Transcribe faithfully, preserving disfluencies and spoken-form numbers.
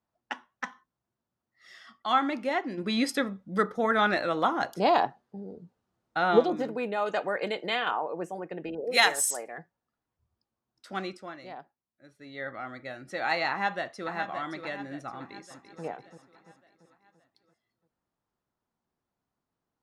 Armageddon. We used to report on it a lot. Yeah. Um, Little did we know that we're in it now. It was only going to be eight yes. years later. twenty twenty. Yeah. Is the year of Armageddon. So I, I have that too. I, I have, have Armageddon and zombies. Yeah.